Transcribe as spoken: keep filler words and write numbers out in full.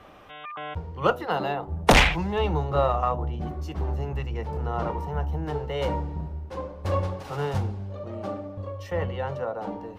놀랍진 않아요. 분명히 뭔가 아 우리 있지 동생들이겠구나 라고 생각했는데 저는 우리 최리한 줄 알았는데